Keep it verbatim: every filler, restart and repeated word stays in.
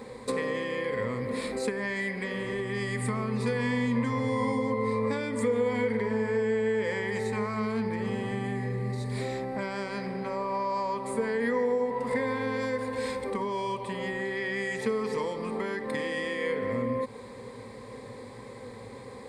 Zijn leven, zijn doel en verrezen is. En dat wij oprecht tot Jezus ons bekeren.